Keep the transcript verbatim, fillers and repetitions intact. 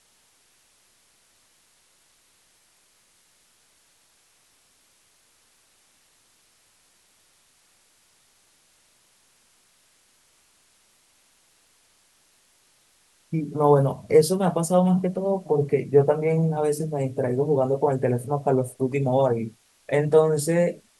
Y no, bueno, eso me ha pasado más que todo porque yo también a veces me distraigo jugando con el teléfono Call of Duty Mobile. Entonces,